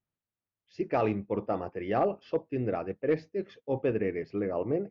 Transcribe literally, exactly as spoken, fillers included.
Si cal importar material, s'obtindrà de préstecs o pedreres legalment